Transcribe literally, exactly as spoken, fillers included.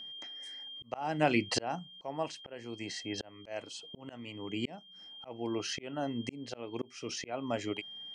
Va analitzar com els prejudicis envers una minoria evolucionen dins el grup social majoritari.